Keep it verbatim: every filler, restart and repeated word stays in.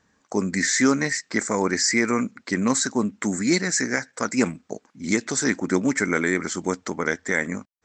condiciones que favorecieron que no se contuviera ese gasto a tiempo. Y esto se discutió mucho en la ley de presupuesto para este año,